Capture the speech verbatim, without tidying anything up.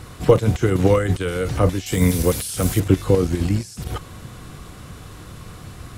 important to avoid uh, publishing what some people call the least